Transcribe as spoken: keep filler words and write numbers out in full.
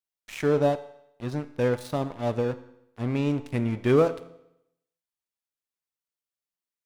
Sure that isn't there some other... I mean, can you do it?